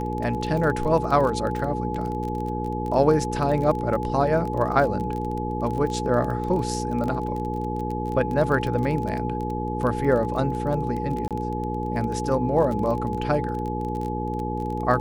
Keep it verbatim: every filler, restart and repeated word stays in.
and ten or twelve hours our traveling time, always tying up at a playa or island, of which there are hosts in the Napo, but never to the mainland, for fear of unfriendly Indians and the still more unwelcome tiger. Our